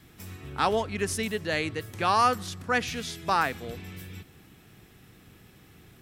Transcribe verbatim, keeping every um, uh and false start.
I want you to see today that God's precious Bible